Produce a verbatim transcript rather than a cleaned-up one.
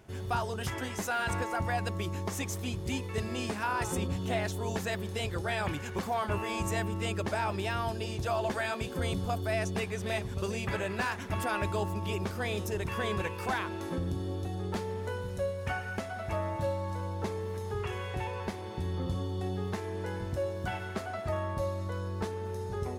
Follow the street signs, cause I'd rather be six feet deep than knee high. See, cash rules everything around me, but karma reads everything about me. I don't need y'all around me, cream puff ass niggas, man. Believe it or not, I'm trying to go from getting cream to the cream of the crop.